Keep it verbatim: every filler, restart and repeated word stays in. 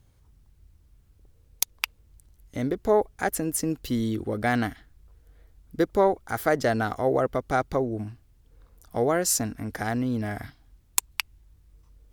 Mbepɔw atsentsen pii wɔ Ghana. Bepɔw Afagya na ɔware papaapa wɔ mu. Ɔware sen nkaa no nyinaa.